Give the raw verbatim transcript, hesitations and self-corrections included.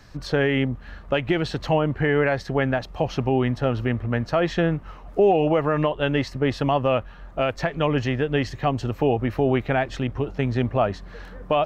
team, they give us a time period as to when that's possible in terms of implementation, or whether or not there needs to be some other uh, technology that needs to come to the fore before we can actually put things in place. But